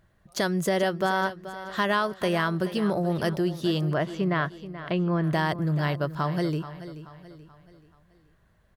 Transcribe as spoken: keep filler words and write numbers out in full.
ꯆꯝꯖꯔꯕ ꯍꯔꯥꯎ ꯇꯌꯥꯝꯕꯒꯤ ꯃꯑꯣꯡ ꯑꯗꯨ ꯌꯦꯡꯕ ꯑꯁꯤꯅ ꯑꯩꯉꯣꯟꯗ ꯅꯨꯡꯉꯥꯏꯕ ꯐꯥꯎꯍꯜꯂꯤ꯫